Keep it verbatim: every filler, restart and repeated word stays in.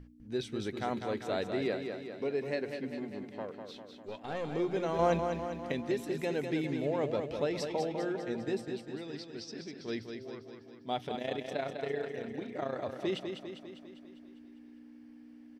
This was a complex idea, but it had a few moving parts. Well, I am moving on, and this is going to be more of a placeholder, and this is really specifically for my fanatics out there, and we are officially...